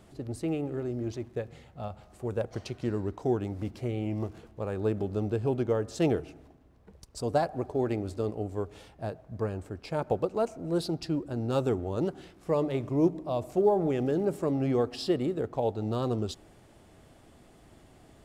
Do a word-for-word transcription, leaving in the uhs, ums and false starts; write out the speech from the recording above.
in singing early music that uh, for that particular recording became what I labeled them, the Hildegard Singers. So that recording was done over at Branford Chapel. But let's listen to another one from a group of four women from New York City. They're called Anonymous.